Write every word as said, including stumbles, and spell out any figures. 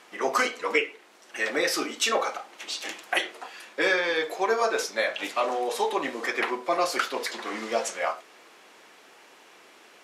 ろくい、ろくい、えー、名数いちの方。はい、えー、これはですね、はい、あの外に向けてぶっ放す一月というやつであって、